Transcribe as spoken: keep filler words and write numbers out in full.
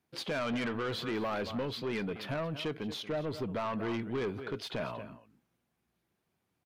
Kutztown University lies mostly in the township and straddles the boundary with Kutztown.